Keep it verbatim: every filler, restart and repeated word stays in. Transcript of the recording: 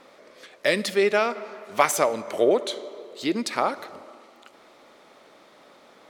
Entweder Wasser und Brot jeden Tag